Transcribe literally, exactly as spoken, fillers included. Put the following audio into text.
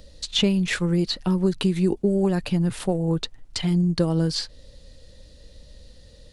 exchange for it, I will give you all I can afford, ten dollars.